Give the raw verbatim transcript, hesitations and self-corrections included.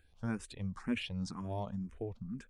First impressions are important.